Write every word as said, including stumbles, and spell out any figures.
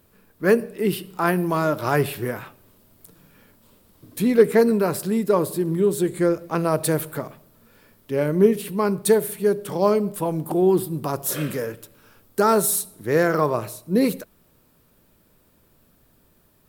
Wenn ich einmal reich wäre. Viele kennen das Lied aus dem Musical Anatevka. Der Milchmann Tefje träumt vom großen Batzen Geld. Das wäre was. Nicht